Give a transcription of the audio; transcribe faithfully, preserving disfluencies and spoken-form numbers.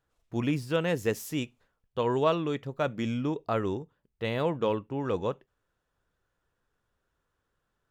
পুলিচজনে জেচ্ছিক তৰোৱাল লৈ থকা বিল্লু আৰু তেওঁৰ দলটোৰ লগত